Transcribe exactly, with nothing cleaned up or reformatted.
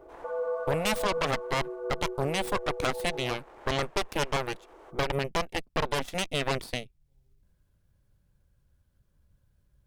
ਉੱਨੀ ਸੌ ਬਹੱਤਰ ਅਤੇ ਉੱਨੀ ਸੌ ਅਠਾਸੀ ਦੀਆਂ ਓਲੰਪਿਕ ਖੇਡਾਂ ਵਿੱਚ ਬੈਡਮਿੰਟਨ ਇੱਕ ਪ੍ਰਦਰਸ਼ਨੀ ਈਵੈਂਟ ਸੀ।